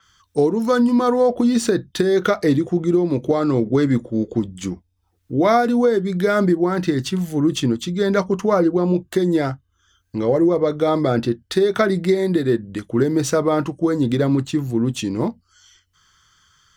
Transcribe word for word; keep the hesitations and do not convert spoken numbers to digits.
Oluvannyuma lw'okuyisa etteeka erikugira omukwano ogw'ebikuukujju, waaliwo ebigambibwa nti ekivvulu kino kigenda kutwalibwa mu Kenya, nga waliwo abagamba nti etteeka ligenderedde kulemesa bantu kwenyigira mu kivvulu kino